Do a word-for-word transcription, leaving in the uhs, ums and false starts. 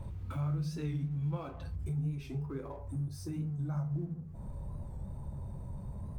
How to say mud in Haitian Creole? You say lagoon.